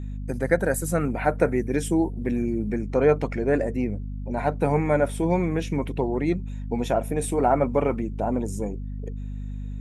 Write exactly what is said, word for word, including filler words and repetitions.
الدكاترة أساسا حتى بيدرسوا بال... بالطريقة التقليدية القديمة، يعني حتى هم نفسهم مش متطورين ومش عارفين السوق العمل بره بيتعامل ازاي.